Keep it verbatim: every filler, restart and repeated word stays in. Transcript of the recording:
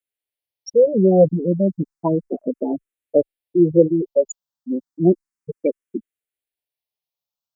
So you will be able to point the advice as easily as you would to text it.